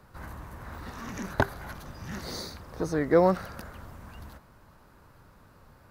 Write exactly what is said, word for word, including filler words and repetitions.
Feels like a good one.